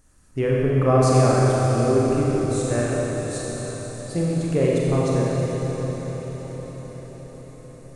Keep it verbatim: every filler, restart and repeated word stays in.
The open glassy eyes with the lowered pupils stared upwards, seeming to gaze past everything.